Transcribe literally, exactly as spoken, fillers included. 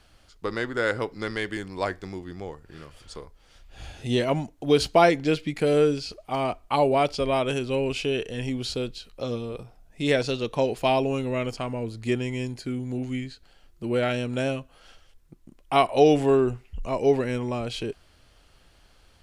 But maybe that helped them maybe like the movie more, you know. So yeah, I'm with Spike just because I I watched a lot of his old shit, and he was such uh he had such a cult following around the time I was getting into movies the way I am now. I over I overanalyze shit.